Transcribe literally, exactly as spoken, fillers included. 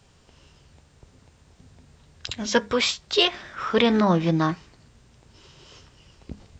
запусти хреновина